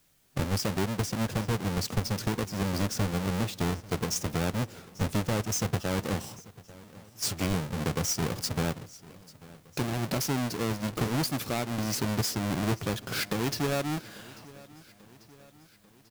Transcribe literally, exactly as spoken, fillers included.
Man muss sein Leben ein bisschen umkrempeln, man muss konzentriert auf diese Musik sein, wenn man möchte der Beste werden. Und wie weit ist er bereit auch zu gehen, um der Beste auch zu werden? Genau, das sind äh, die großen Fragen, die sich so ein bisschen im Rückblick gestellt werden.